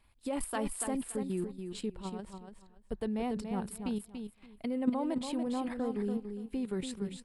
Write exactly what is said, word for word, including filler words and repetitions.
Yes, I sent for you, she paused, but the man did not speak, and in a moment she went on hurriedly, feverishly.